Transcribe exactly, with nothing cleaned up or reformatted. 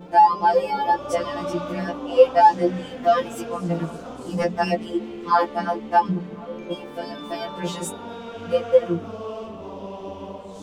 ಮಲಯಾಳಂ ಚಲನಚಿತ್ರ ಥಿಯೇಟರ್ನಲ್ಲಿ ಕಾಣಿಸಿಕೊಂಡರು. ಇದಕ್ಕಾಗಿ ಆತ ತಮ್ಮ ಫಿಲ್ಮ್ ಫೇರ್ ಪ್ರಶಸ್ತಿ ಗೆದ್ದರು.